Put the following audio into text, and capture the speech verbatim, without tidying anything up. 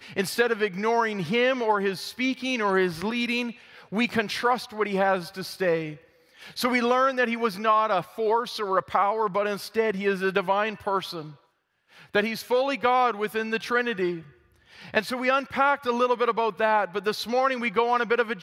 Instead of ignoring him or his speaking or his leading, we can trust what he has to say. So we learn that he was not a force or a power, but instead he is a divine person, that he's fully God within the Trinity. And so we unpacked a little bit about that, but this morning we go on a bit of a